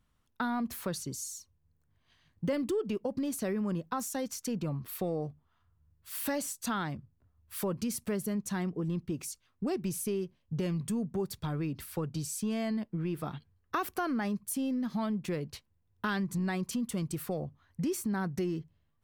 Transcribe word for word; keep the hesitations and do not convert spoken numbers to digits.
Armed Forces. Dem do the opening ceremony outside stadium for first time for this present time Olympics, wey be say dem do boat parade for the Seine River. After nineteen hundred and nineteen twenty-four, this na the